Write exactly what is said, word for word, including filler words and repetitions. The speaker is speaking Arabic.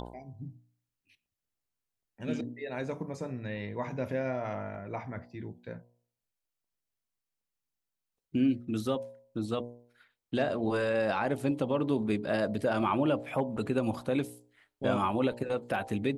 فاهم؟ انا زي ايه، انا عايز اكل مثلا واحده فيها لحمه كتير وبتاع. امم بالظبط بالظبط. لا وعارف انت برضو بيبقى بتبقى معموله بحب كده مختلف، بتبقى اه. معموله كده بتاعت البيت